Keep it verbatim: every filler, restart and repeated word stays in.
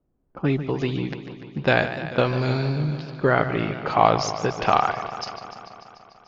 They believed that the moon's gravity caused the tides.